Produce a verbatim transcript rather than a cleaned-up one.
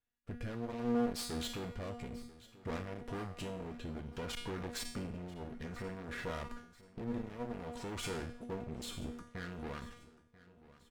For ten long minutes they stood talking. Brian pulled Jimmy to the desperate expedient of entering the shop, even having a closer acquaintance with Angron.